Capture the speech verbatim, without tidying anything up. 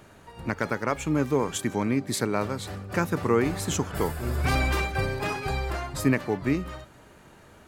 Να καταγράψουμε εδώ, στη Φωνή της Ελλάδας, κάθε πρωί στις οκτώ. Στην εκπομπή